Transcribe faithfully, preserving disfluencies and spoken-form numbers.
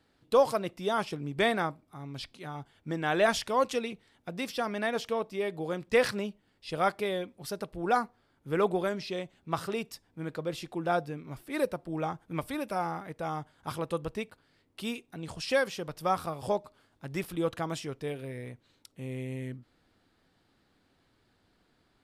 תוך הנטייה של מבין המשקיע, המנהלי השקעות שלי, עדיף שהמנהל השקעות יהיה גורם טכני, שרק uh, עושה את הפעולה, ולא גורם שמחליט ומקבל שיקול דעת ומפעיל את הפעולה, ומפעיל את, ה, את ההחלטות בתיק, כי אני חושב שבטווח הרחוק עדיף להיות כמה שיותר... Uh, uh,